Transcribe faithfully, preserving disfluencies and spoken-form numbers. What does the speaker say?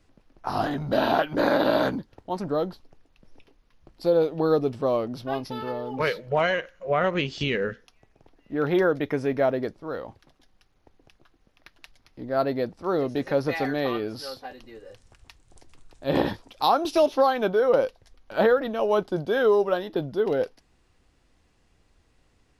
I'm Batman! Want some drugs? So, where are the drugs? Want some drugs? Wait, why, why are we here? You're here because they gotta get through. You gotta get through this because it's a maze. Knows how to do this. I'm still trying to do it. I already know what to do, but I need to do it.